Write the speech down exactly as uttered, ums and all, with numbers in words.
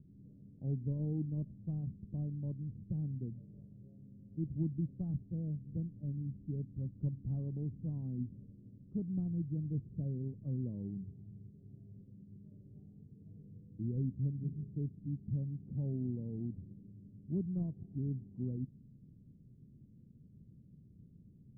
Although not fast by modern standards, it would be faster than any ship of comparable size could manage under sail alone. The eight hundred fifty ton coal load would not give great